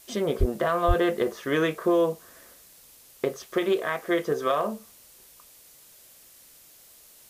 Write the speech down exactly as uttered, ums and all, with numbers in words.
You can download it. It's really cool. It's pretty accurate as well.